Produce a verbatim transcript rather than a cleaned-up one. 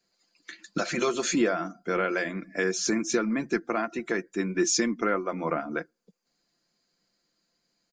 La filosofia, per Alain, è essenzialmente pratica e tende sempre alla morale.